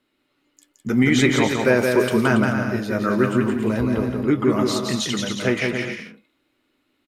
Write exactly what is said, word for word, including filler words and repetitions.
The music of Barefoot Manor is an original blend of bluegrass instrumentation.